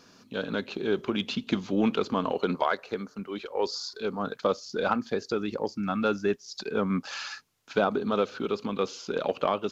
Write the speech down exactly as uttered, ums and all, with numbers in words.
ja in der äh, Politik gewohnt, dass man auch in Wahlkämpfen durchaus äh, mal etwas äh, handfester sich auseinandersetzt. Ähm, werbe immer dafür, dass man das auch da